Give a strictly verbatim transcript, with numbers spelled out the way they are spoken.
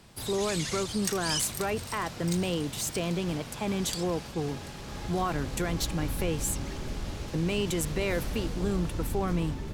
Floor and broken glass right at the mage standing in a ten-inch whirlpool. Water drenched my face. The mage's bare feet loomed before me.